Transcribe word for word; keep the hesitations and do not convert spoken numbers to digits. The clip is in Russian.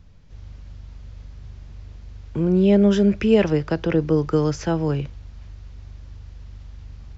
мне нужен первый который был голосовой